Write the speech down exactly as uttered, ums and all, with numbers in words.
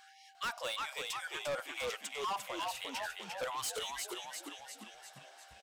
Luckily, you can turn your notifications off for this feature, but it will still